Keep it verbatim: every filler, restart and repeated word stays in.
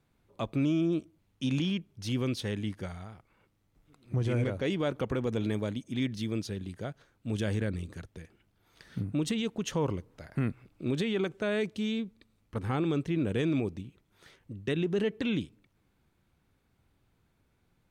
अपनी इलीट जीवन शैली का, मुझे कई बार कपड़े बदलने वाली इलीट जीवन शैली का मुजाहिरा नहीं करते। मुझे ये कुछ और लगता है। मुझे ये लगता है कि प्रधानमंत्री नरेंद्र मोदी डेलिबरेटली